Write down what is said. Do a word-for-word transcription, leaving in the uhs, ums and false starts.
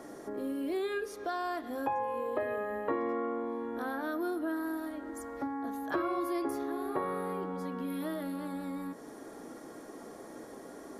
In spite of the ache, I will rise a thousand times again.